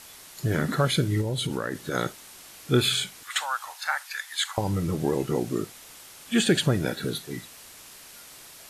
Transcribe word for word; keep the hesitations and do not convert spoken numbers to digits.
Yeah, Carson, you also write that this rhetorical tactic is common the world over. Just explain that to us, please.